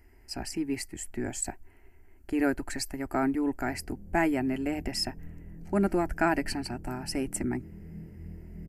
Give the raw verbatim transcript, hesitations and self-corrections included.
sivistystyössä, kirjoituksesta, joka on julkaistu Päijänne-lehdessä vuonna tuhatkahdeksansataaseitsemän.